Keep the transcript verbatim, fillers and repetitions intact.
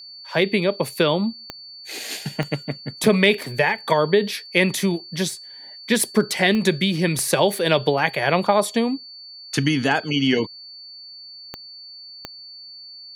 hyping up a film to make that garbage and to just just pretend to be himself in a Black Adam costume? To be that mediocre.